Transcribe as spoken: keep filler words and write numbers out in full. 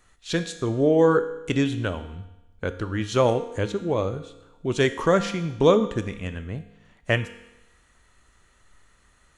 Since the war, it is known that the result, as it was, was a crushing blow to the enemy, and